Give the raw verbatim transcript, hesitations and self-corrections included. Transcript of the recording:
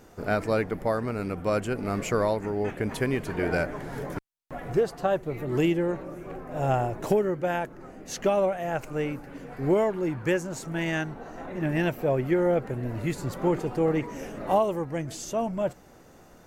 Athletic department and the budget, and I'm sure Oliver will continue to do that. This type of leader, uh, quarterback, scholar athlete, worldly businessman, you know, N F L Europe and the Houston Sports Authority, Oliver brings so much